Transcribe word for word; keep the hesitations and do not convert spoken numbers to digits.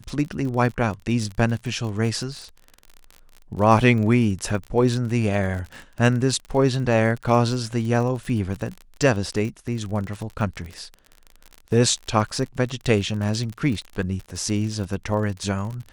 completely wiped out these beneficial races? Rotting weeds have poisoned the air, and this poisoned air causes the yellow fever that devastates these wonderful countries. This toxic vegetation has increased beneath the seas of the torrid zone,